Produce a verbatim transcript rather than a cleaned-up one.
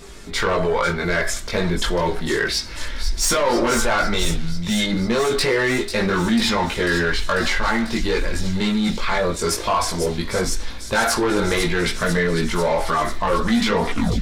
trouble in the next ten to twelve years. So what does that mean? The military and the regional carriers are trying to get as many pilots as possible because that's where the majors primarily draw from, are regional